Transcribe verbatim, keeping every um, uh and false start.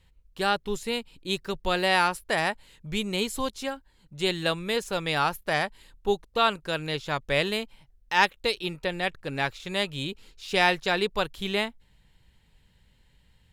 क्या तुसें इक पलै आस्तै बी नेईं सोचेआ जे लम्मे समें आस्तै भुगतान करने शा पैह्‌लें ऐक्ट इंटरनैट्ट कनैक्शनै गी शैल चाल्ली परखी लैं?